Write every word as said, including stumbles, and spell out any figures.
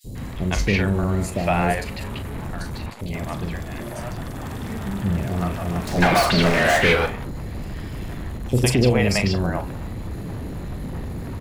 I'm, I'm sure Maroon five took it apart. Came up through that. Yeah, I'm, I'm, I'm almost here actually. I think it's a way to make some room.